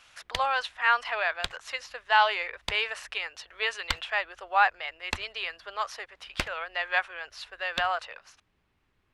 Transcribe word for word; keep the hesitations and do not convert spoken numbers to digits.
Explorers found, however, that since the value of beaver skins had risen in trade with the white men, these Indians were not so particular in their reverence for their relatives.